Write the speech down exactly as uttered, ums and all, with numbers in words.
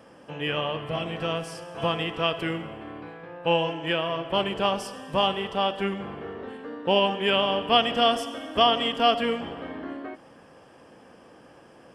Omnia vanitas vanitatum, omnia vanitas vanitatum, omnia vanitas vanitatum.